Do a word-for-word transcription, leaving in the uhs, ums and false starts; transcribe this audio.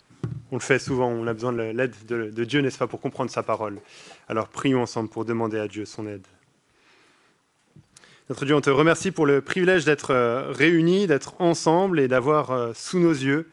On le fait souvent, on a besoin de l'aide de, de Dieu, n'est-ce pas, pour comprendre sa parole. Alors prions ensemble pour demander à Dieu son aide. Notre Dieu, on te remercie pour le privilège d'être réunis, d'être ensemble et d'avoir sous nos yeux